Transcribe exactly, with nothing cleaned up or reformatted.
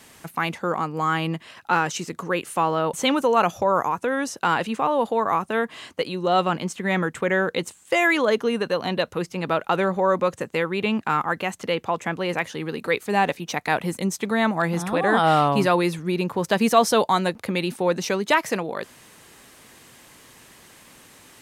Find her online. Uh, she's a great follow. Same with a lot of horror authors. Uh, if you follow a horror author that you love on Instagram or Twitter, it's very likely that they'll end up posting about other horror books that they're reading. Uh, our guest today, Paul Tremblay, is actually really great for that. If you check out his Instagram or his oh. Twitter, he's always reading cool stuff. He's also on the committee for the Shirley Jackson Award.